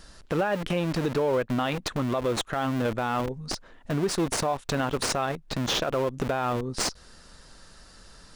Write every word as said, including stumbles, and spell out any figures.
The lad came to the door at night, when lovers crown their vows, and whistled soft and out of sight, in shadow of the boughs.